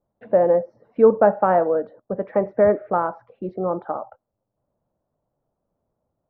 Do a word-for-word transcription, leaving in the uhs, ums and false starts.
furnace, fueled by firewood, with a transparent flask heating on top.